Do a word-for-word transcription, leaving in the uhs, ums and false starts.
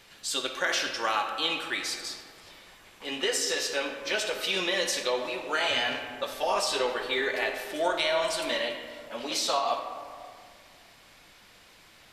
So the pressure drop increases. In this system, just a few minutes ago, we ran the faucet over here at four gallons a minute, and we saw a